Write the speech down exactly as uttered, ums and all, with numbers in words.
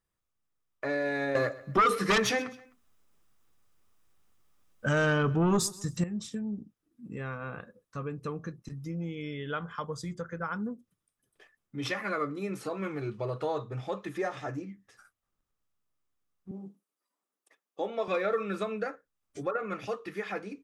بوست تنشن. آه بوست تنشن. يا طب انت ممكن تديني لمحة بسيطة كده عنه؟ مش احنا لما بنيجي نصمم البلاطات بنحط فيها حديد؟ هم غيروا النظام ده، وبدل ما نحط فيه حديد